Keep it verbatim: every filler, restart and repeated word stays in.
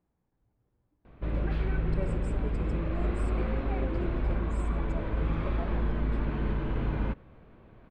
It was exhibited in Nancy and quickly became the center of popular country.